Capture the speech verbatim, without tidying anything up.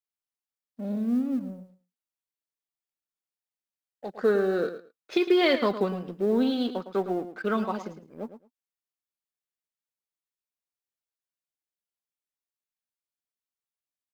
음. 어 그 티비에서 본 모의 어쩌고 그런 거 하시는 거예요?